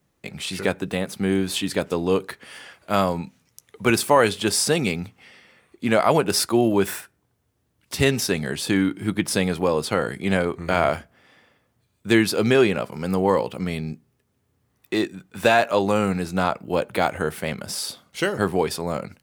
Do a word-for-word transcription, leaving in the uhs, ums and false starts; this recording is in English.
She's sure. got the dance moves. She's got the look. Um, but as far as just singing, you know, I went to school with ten singers who who could sing as well as her. You know, mm-hmm. uh, there's a million of them in the world. I mean, it, that alone is not what got her famous. Sure. Her voice alone.